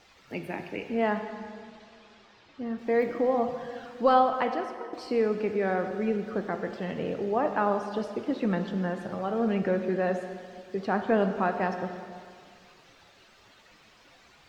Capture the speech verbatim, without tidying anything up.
Exactly. Yeah. Yeah, very cool. Well, I just want to give you a really quick opportunity. What else, just because you mentioned this, and a lot of women go through this, we've talked about it on the podcast before.